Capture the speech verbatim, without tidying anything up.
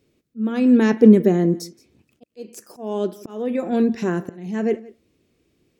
mind mapping event. It's called Follow Your Own Path, and I have it